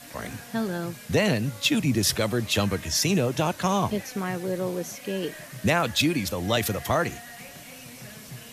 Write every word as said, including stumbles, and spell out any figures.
Hello. Then Judy discovered Chumba Casino dot com. It's my little escape. Now Judy's the life of the party.